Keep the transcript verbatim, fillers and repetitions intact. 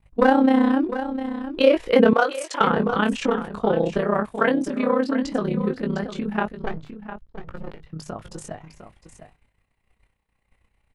Well, ma'am, well, ma'am, if in a month's time I'm short of coal, there are friends of yours in Tilling who can let you have let you have permitted himself to say.